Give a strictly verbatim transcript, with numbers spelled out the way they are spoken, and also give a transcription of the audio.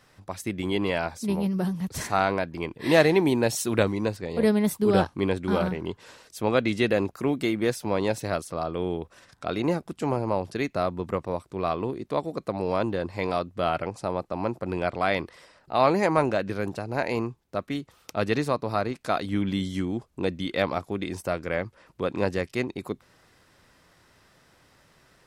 Pasti dingin ya. Dingin banget. Sangat dingin. Ini hari ini minus, udah minus kayaknya. Udah minus dua. Udah minus dua uh. hari ini. Semoga D J dan kru K I B S semuanya sehat selalu. Kali ini aku cuma mau cerita, beberapa waktu lalu itu aku ketemuan dan hangout bareng sama teman pendengar lain. Awalnya emang gak direncanain, tapi uh, jadi suatu hari Kak Yuli Yu nge-D M aku di Instagram buat ngajakin ikut